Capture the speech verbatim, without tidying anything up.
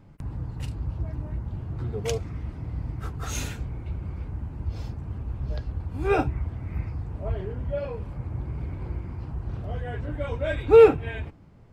이거 봐. All right, here we go. All right, guys, here we go. Ready?